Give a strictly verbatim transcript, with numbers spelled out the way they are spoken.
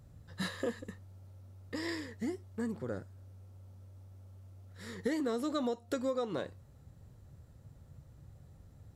え、何これ。え、謎が全く分かんない。